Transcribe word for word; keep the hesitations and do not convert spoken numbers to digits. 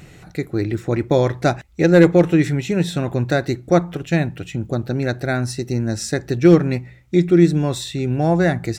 anche quelli fuori porta, e all'aeroporto di Fiumicino si sono contati quattrocentocinquantamila transiti in sette giorni. Il turismo si muove anche